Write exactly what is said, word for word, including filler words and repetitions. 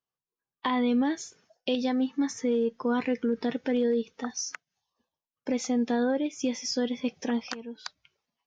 Además, ella misma se dedicó a reclutar periodistas, presentadores y asesores extranjeros.